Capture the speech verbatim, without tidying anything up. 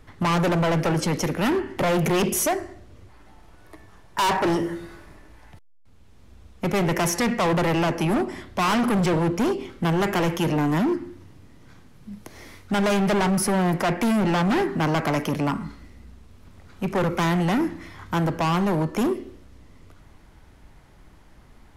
மாதுளம்பழம் தொளிச்சு வச்சிருக்கிறேன், try grapes, apple. இப்போ இந்த கஸ்டர்ட் பவுடர் எல்லாத்தையும் பால் கொஞ்சம் ஊற்றி நல்லா கலக்கிடலாங்க. நல்லா இந்த லம்ஸும் கட்டியும் இல்லாமல் நல்லா கலக்கிடலாம். இப்போ ஒரு பேனில் அந்த பாலை ஊற்றி